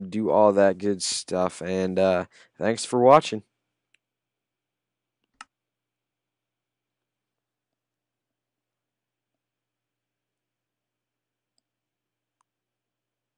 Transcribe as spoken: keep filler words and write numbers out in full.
do all that good stuff. And uh, thanks for watching.